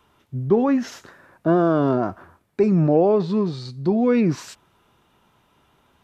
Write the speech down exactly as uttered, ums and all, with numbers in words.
dois ah, teimosos, dois